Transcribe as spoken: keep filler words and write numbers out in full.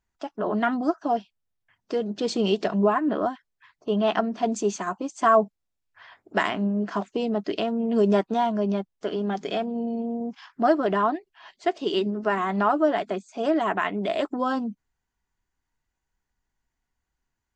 chắc độ năm bước thôi. Chưa chưa suy nghĩ chọn quán nữa. Thì nghe âm thanh xì xào phía sau. Bạn học viên mà tụi em người Nhật nha, người Nhật tụi mà tụi em mới vừa đón xuất hiện và nói với lại tài xế là bạn để quên